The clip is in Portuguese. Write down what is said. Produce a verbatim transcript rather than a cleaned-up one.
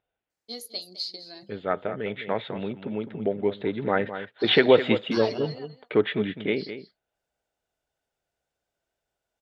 Recente, né? Exatamente. Nossa, muito, muito bom. Gostei demais. Você chegou a assistir Ah, algum é? que eu te indiquei?